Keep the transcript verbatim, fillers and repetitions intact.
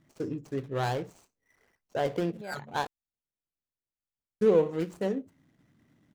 to eat with rice. So I think Yeah. I've had two of recent.